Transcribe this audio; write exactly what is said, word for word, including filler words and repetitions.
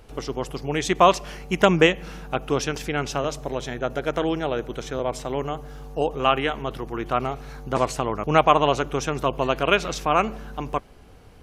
pressupostos municipals i també actuacions finançades per la Generalitat de Catalunya, la Diputació de Barcelona o l'àrea metropolitana de Barcelona. Una part de les actuacions del Pla de Carrers es faran en